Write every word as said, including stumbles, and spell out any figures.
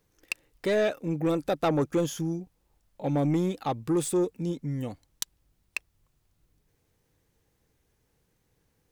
Ke unggulan tata mo cuan su omami abloso ni nyo.